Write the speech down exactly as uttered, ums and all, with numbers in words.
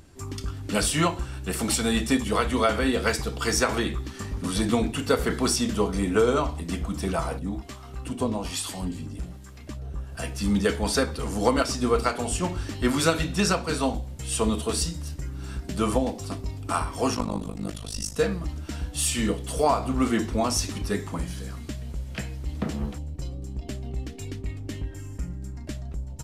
Bien sûr, les fonctionnalités du radio-réveil restent préservées. Il vous est donc tout à fait possible de régler l'heure et d'écouter la radio tout en enregistrant une vidéo. Active Media Concept vous remercie de votre attention et vous invite dès à présent sur notre site de vente à rejoindre notre système sur w w w point secutech point f r.